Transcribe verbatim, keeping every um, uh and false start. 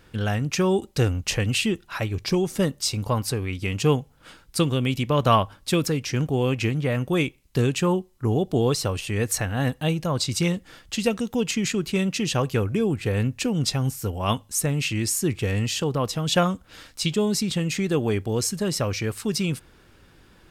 兰州等城市还有州份情况最为严重。综合媒体报道，就在全国仍然为德州罗伯小学惨案哀悼期间，芝加哥过去数天至少有六人中枪死亡，三十四人受到枪伤，其中西城区的韦伯斯特小学附近